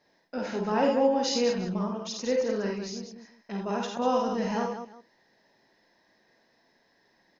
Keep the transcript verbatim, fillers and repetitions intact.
In foarbygonger seach in man op strjitte lizzen en warskôget de help.